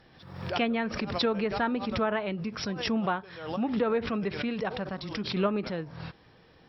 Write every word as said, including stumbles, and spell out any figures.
Kenyans Kipchoge, Sami Kitwara and Dickson Chumba moved away from the field after thirty-two kilometers.